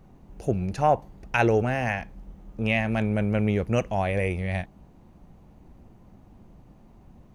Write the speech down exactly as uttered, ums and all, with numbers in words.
ผมชอบอโรมาเงี้ยมันมันมันมีแบบโน้ตออยอะไรอย่างเงี้ยฮะ